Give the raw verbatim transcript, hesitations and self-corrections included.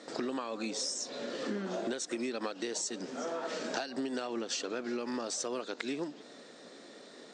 كلهم عواجيز، ناس كبيره معديه السن. هل من اولى الشباب اللي هم الثوره كانت ليهم؟